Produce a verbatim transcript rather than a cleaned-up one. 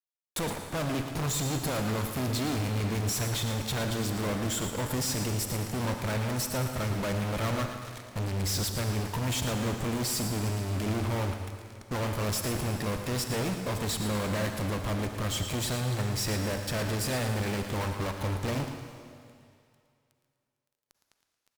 Top Public Prosecutor Blok P J menyebut sanctioning charges below abuse of office against the former Prime Minister Frank Bainimarama and the suspending Commissioner Blok Police Sibulin Gilihon. Lawan for a statement law Thursday, Office Blow Director of Public Prosecution and said that charges are related to one block complaint